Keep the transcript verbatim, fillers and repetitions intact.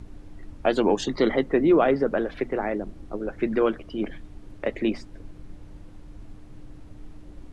عايز ابقى وصلت للحته دي، وعايز ابقى لفيت العالم او لفيت دول كتير اتليست.